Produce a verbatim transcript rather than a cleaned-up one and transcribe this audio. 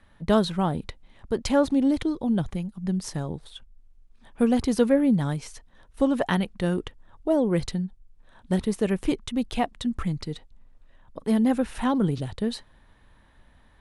does write, but tells me little or nothing of themselves. Her letters are very nice, full of anecdote, well written, letters that are fit to be kept and printed, but they are never family letters.